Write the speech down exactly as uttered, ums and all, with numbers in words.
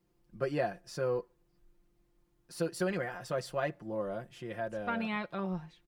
but yeah, so so so anyway, so I swipe Laura. She had it's a funny. I oh